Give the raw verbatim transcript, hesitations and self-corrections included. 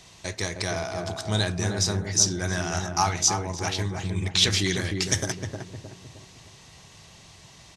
ك ك بوقت ما نعدي انا مثلا بحيث ان انا اعمل حساب برضه عشان ما نكشفش هناك.